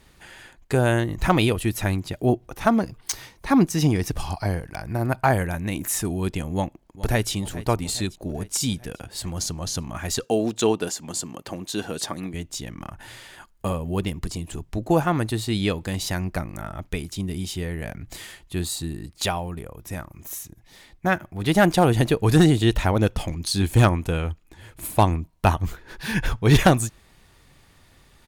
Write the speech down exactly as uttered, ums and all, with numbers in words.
跟他们也有去参加，我他们他们之前有一次跑爱尔兰，那那爱尔兰那一次我有点忘不太清楚，到底是国际的什么什么什么，还是欧洲的什么什么同志合唱音乐节嘛？呃，我有点不清楚。不过他们就是也有跟香港啊、北京的一些人就是交流这样子。那我觉得这样交流一下，就我真的觉得台湾的同志非常的放荡，我这样子。